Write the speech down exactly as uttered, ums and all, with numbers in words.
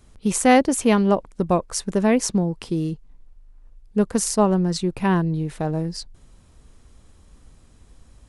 he said as he unlocked the box with a very small key. "Look as solemn as you can, you fellows."